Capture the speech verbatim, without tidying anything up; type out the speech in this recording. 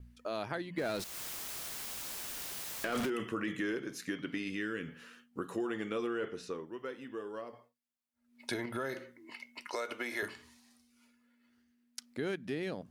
Uh, how are you guys? I'm doing pretty good. It's good to be here and recording another episode. What about you, bro, Rob? Doing great. Glad to be here. Good deal.